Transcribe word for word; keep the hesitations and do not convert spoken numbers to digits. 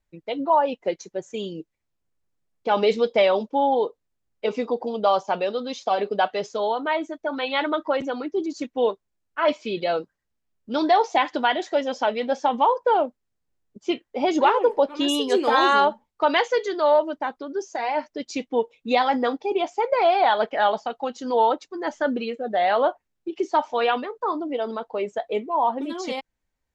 egóica, tipo assim, que ao mesmo tempo eu fico com dó sabendo do histórico da pessoa, mas eu também era uma coisa muito de tipo, ai, filha, não deu certo várias coisas na sua vida, só volta, se resguarda um pouquinho, tal. Começa de novo, tá tudo certo, tipo, e ela não queria ceder, ela, ela só continuou, tipo, nessa brisa dela, e que só foi aumentando, virando uma coisa enorme, não, tipo, é...